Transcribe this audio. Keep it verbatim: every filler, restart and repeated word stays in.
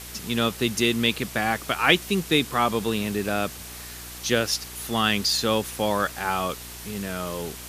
you know, if they did make it back. But I think they probably ended up just flying so far out, you know,